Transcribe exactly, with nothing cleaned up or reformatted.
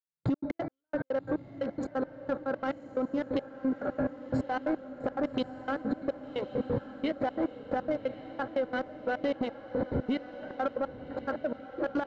क्योंकि अल्लाह के रसूल ने फरमाया दुनिया के अंदर सारे सारे किसान जितने ये सारे सारे अल्लाह के मानने वाले हैं, ये कारोबार